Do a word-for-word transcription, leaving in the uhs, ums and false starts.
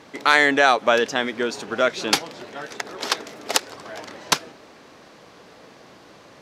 ironed out by the time it goes to production.